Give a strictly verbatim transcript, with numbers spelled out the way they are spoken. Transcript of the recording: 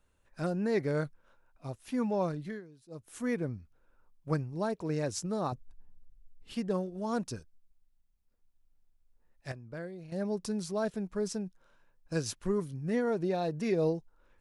a nigger a few more years of freedom when likely as not he don't want it. And Barry Hamilton's life in prison has proved nearer the ideal